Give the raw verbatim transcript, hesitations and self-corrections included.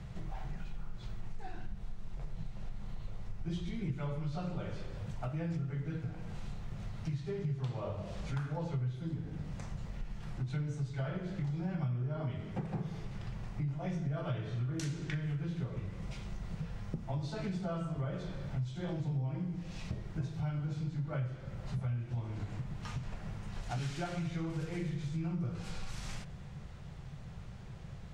This genie fell from a satellite at the end of the Big Dipper. He stayed here for a while, drew water over his finger. Returned to the skies, he was an airman with the army. He lighted the Allies as a radio, radio disc jockey. On the second star to the right, and straight on till morning, this pan glistened too bright to find it morning. And as Jackie showed, the age is just a number.